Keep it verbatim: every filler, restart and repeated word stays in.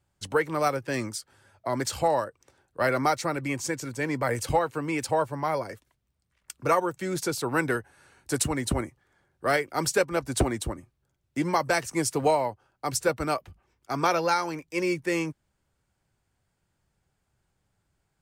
It's breaking a lot of things. Um, it's hard, right? I'm not trying to be insensitive to anybody. It's hard for me. It's hard for my life. But I refuse to surrender to twenty twenty, right? I'm stepping up to twenty twenty. Even my back's against the wall, I'm stepping up. I'm not allowing anything